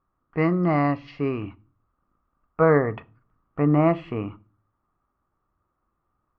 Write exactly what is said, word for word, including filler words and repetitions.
Beneshi, bird, Beneshi.